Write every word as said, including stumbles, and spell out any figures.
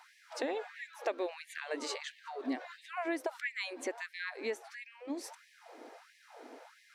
Czyli to był mój cel dzisiejszego południa. Uważam, że jest to fajna inicjatywa. Jest tutaj mnóstwo